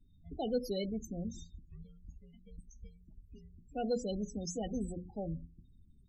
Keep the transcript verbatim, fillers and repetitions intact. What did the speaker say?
This is a poem.